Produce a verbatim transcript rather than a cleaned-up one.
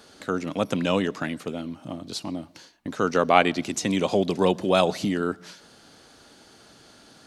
encouragement. Let them know you're praying for them. I uh, just want to encourage our body to continue to hold the rope well here.